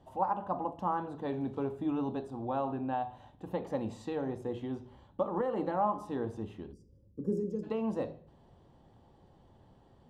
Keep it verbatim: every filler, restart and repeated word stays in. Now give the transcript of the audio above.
flat a couple of times, occasionally put a few little bits of weld in there to fix any serious issues, but really there aren't serious issues because it just dings it.